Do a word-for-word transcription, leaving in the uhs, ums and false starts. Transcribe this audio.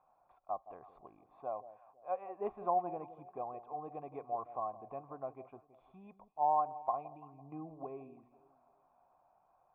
up their sleeve. So uh, this is only going to keep going. It's only going to get more fun. The Denver Nuggets just keep on finding new ways